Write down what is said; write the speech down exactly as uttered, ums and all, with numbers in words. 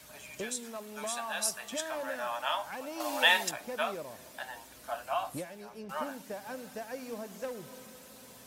because you just loosen this, they just come right on out, put it on in, tighten it up, and then cut it off. يعني إن كنت أنت أيها الزوج